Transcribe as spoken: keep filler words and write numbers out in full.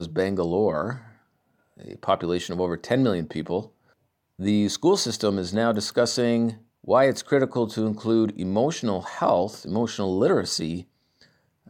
Bangalore, a population of over ten million people. The school system is now discussing why it's critical to include emotional health, emotional literacy,